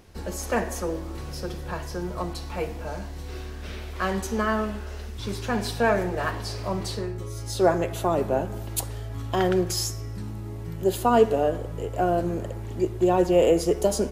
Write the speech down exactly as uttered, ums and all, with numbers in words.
a stencil sort of pattern onto paper, and now she's transferring that onto ceramic fibre. And the fibre, um, the idea is it doesn't